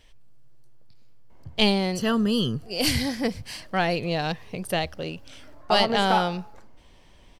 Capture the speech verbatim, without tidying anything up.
And tell me. Right, yeah, exactly. But um